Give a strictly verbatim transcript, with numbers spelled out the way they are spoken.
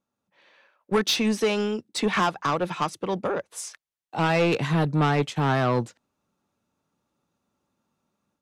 were choosing to have out-of-hospital births. I had my child